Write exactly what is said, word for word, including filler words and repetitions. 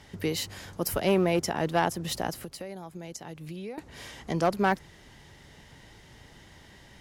is wat voor één meter uit water bestaat voor twee komma vijf meter uit wier. En dat maakt